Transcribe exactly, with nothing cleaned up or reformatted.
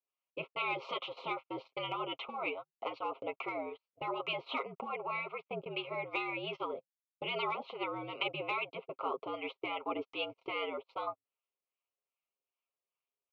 If there is such a surface in an auditorium, as often occurs, there will be a certain point where everything can be heard very easily, but in the rest of the room it may be very difficult to understand what is being said or sung.